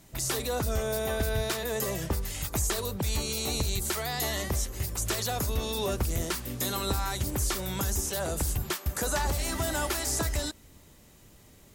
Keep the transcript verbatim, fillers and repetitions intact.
You say you're hurting, I say we'll be friends. It's deja vu again, and I'm lying to myself. Cause I hate when I wish I could